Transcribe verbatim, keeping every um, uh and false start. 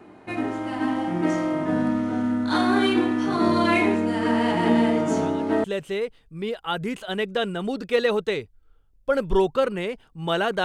असल्याचे मी आधीच अनेकदा नमूद केले होते, पण ब्रोकरने मला